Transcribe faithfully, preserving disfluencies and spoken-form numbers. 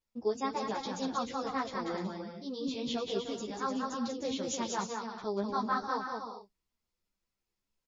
国家代表之间爆出了大丑闻，一名选手给自己的奥运竞争对手下药，丑闻爆发后，